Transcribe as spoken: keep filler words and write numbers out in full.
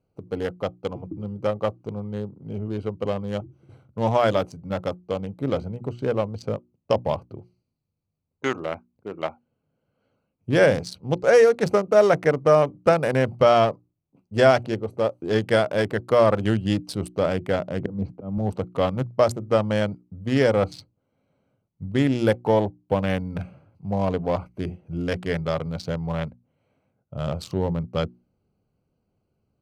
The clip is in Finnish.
peliä kattonut, mutta ne mitä on kattonut, niin, niin hyvin se on pelannut ja nuo highlightsit minä katsoa, niin kyllä se niin kuin siellä on, missä tapahtuu. Kyllä, kyllä. Jees, mutta ei oikeastaan tällä kertaa tän enempää jääkiekosta, eikä, eikä kaarjujitsusta, eikä, eikä mistään muustakaan. Nyt päästetään meidän vieras Ville Kolppanen, maalivahti, legendaarinen semmoinen ää, Suomen tai